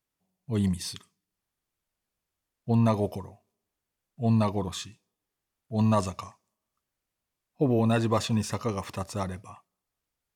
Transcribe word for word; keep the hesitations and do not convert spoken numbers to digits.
を意味する。女心、女殺し、女坂。ほぼ同じ場所に坂が二つあれば、